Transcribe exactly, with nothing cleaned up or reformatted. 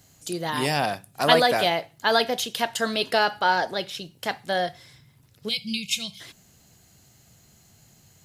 do that. Yeah, I like, I like that. it. I like that she kept her makeup, uh, like she kept the lip neutral.